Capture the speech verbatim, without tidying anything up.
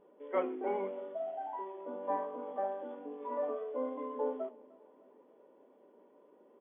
Because food.